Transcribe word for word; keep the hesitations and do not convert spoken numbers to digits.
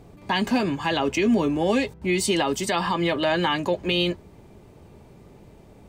但卻唔係樓主妹妹，於是樓主就陷入兩難局面。